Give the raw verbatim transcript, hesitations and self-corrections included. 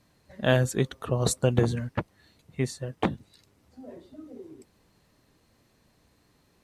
As it crossed the desert, he said.